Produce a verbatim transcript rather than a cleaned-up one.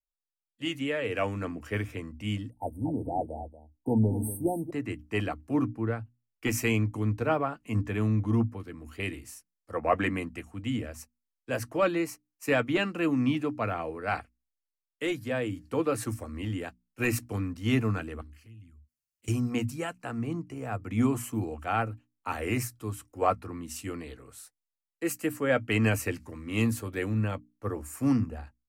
Lidia era una mujer gentil, adinerada, comerciante de tela púrpura, que se encontraba entre un grupo de mujeres, probablemente judías, las cuales se habían reunido para orar. Ella y toda su familia respondieron al Evangelio e inmediatamente abrió su hogar a estos cuatro misioneros. Este fue apenas el comienzo de una profunda